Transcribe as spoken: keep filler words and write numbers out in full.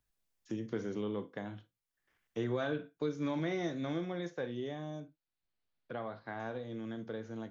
Sí, pues es lo local. E igual, pues no me, no me molestaría trabajar en una empresa en la